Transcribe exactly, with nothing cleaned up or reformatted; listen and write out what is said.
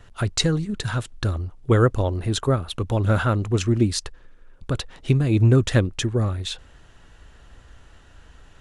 I tell you to have done, whereupon his grasp upon her hand was released, but he made no attempt to rise.